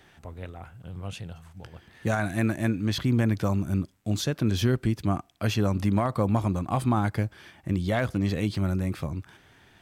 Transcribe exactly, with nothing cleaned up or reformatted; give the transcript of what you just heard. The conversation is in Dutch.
Barella, een waanzinnige voetballer. Ja, en, en misschien ben ik dan een ontzettende zeurpiet, maar als je dan Di Marco mag hem dan afmaken en die juicht dan eens eentje, maar dan denk van,